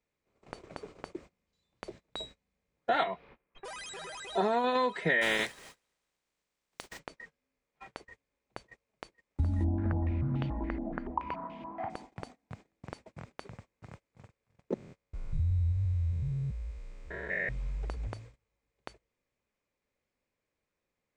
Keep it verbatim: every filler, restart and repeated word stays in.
Oh. Okay.